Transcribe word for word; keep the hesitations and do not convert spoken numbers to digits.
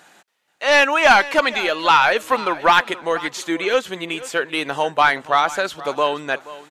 And we are coming to you live from the Rocket Mortgage Studios when you need certainty in the home buying process with a loan that